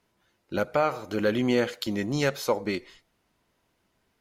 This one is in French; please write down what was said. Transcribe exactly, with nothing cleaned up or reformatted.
La part de la lumière qui n'est ni absorbée